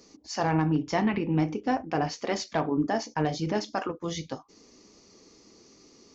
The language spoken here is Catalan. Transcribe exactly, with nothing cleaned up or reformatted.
serà la mitjana aritmètica de les tres preguntes elegides per l'opositor.